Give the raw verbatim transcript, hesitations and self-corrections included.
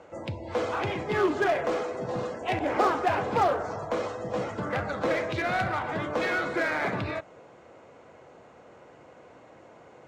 I hate music, and you heard that first. Got the picture? I hate music.